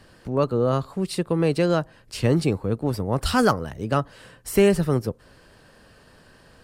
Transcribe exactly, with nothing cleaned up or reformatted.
播个搿个呼气国美籍个前景回顾辰光太长了，伊讲三十分钟。